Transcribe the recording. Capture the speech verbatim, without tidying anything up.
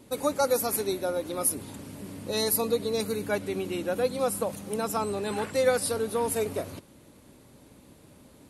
声かけさせていただきます。えー、その時ね、振り返ってみていただきますと、皆さんのね、持っていらっしゃる乗船券、